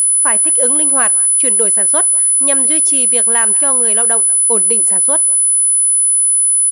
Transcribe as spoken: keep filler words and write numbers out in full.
phải thích ứng linh hoạt, chuyển đổi sản xuất nhằm duy trì việc làm cho người lao động, ổn định sản xuất.